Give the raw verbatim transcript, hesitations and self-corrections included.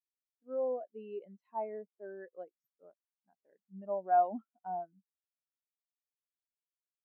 through the entire third, like, not third, middle row. Um,